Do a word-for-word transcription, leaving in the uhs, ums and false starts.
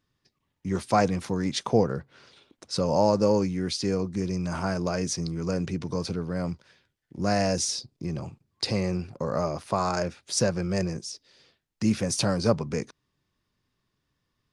you're fighting for each quarter. So although you're still getting the highlights and you're letting people go to the rim, last, you know, ten or uh, five, seven minutes, defense turns up a bit.